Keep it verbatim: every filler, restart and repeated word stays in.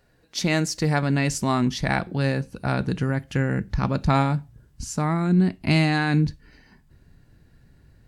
chance to have a nice long chat with uh, the director Tabata-san, and